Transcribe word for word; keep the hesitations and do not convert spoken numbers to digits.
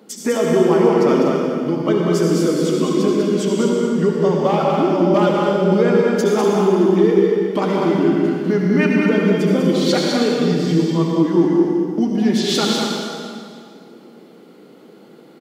Terre de royaume, ça, nous pas de service, service, non, c'est une mission même, yo en bas, en bas, c'est là où on est, pas de mais même la différence de chaque église entre eux, ou bien chaque